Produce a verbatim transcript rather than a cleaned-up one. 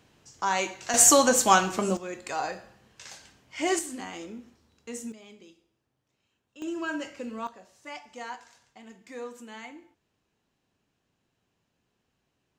I, I saw this one from the word go. His name is Mandy. Anyone that can rock a fat gut and a girl's name